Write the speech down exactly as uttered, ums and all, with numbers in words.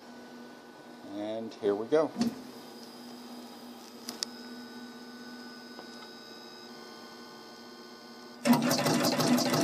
And here we go.